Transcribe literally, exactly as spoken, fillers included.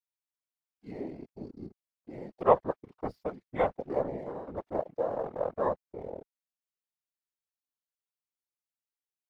ي- ي- يضرب لك القصة اللي فيها يعني مثلا ده ده ده